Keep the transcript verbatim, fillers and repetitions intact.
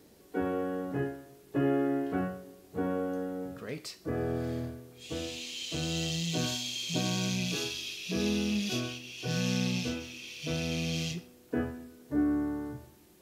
Great.